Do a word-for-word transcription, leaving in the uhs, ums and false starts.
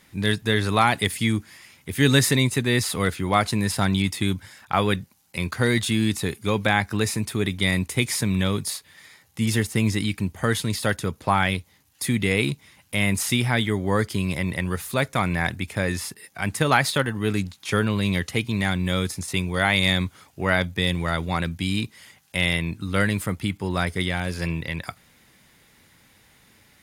There's there's a lot. If you if you're listening to this or if you're watching this on YouTube, I would encourage you to go back, listen to it again, take some notes. These are things that you can personally start to apply today and see how you're working and, and reflect on that, because until I started really journaling or taking down notes and seeing where I am, where I've been, where I want to be, and learning from people like Ayaz and, and